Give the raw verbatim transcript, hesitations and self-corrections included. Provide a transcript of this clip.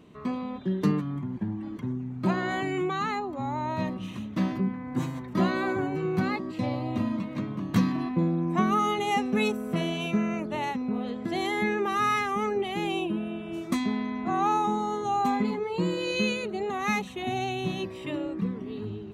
Burn my watch, burn my chain, pawn everything that was in my own name. Oh Lord, in me, then I shake sugar.